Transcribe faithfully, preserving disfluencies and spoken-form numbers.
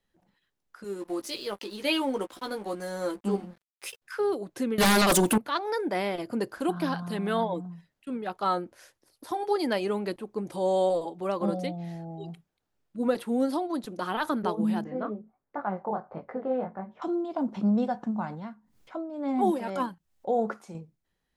그 뭐지? 이렇게 일회용으로 파는 거는 좀 음. 퀴크 오트밀이라 해가지고 좀 깎는데, 근데 그렇게 하- 되면 아, 좀 약간 성분이나 이런 게 조금 더 뭐라 그러지? 어, 몸에 좋은 성분이 좀 날아간다고 해야 되나? 뭔지 딱 알 것 같아. 그게 약간 현미랑 백미 같은 거 아니야? 현미는 어, 이제, 약간 어, 그치.